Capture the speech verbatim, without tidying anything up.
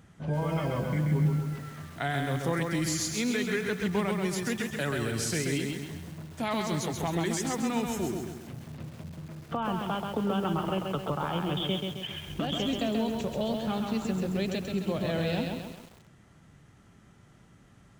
All our people and authorities in the Greater Pibor administrative area say thousands of families have no food. Last week I walked to all counties in the Greater Pibor area